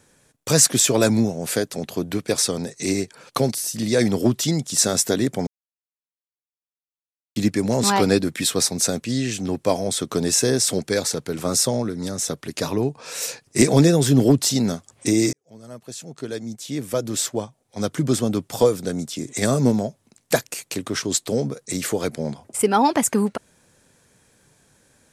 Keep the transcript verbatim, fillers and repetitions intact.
presque sur l'amour, en fait, entre deux personnes. Et quand il y a une routine qui s'est installée pendant... Philippe et moi, on ouais. se connaît depuis soixante-cinq piges, nos parents se connaissaient, son père s'appelle Vincent, le mien s'appelait Carlo, et on est dans une routine, et on a l'impression que l'amitié va de soi, on n'a plus besoin de preuves d'amitié, et à un moment, tac, quelque chose tombe, et il faut répondre. C'est marrant parce que vous